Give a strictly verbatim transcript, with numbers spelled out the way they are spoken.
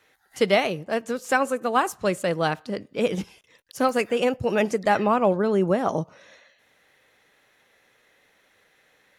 today. That sounds like the last place I left. It, it sounds like they implemented that model really well.